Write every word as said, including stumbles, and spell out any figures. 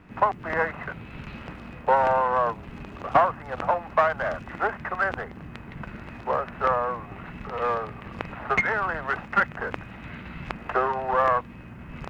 Appropriation for uh, Housing and Home Finance. This committee was uh, uh, severely restricted to uh,